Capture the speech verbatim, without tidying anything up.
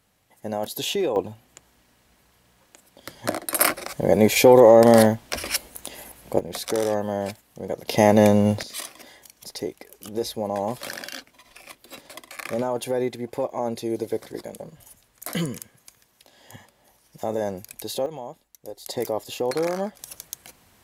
And now it's the shield. We got new shoulder armor, got new skirt armor, we got the cannons. Let's take this one off. And now it's ready to be put onto the Victory Gundam. Now then, to start them off, let's take off the shoulder armor.